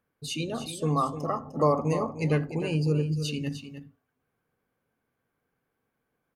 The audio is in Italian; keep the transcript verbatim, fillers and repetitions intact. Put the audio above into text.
Cina, Sumatra, Borneo ed alcune isole vicine.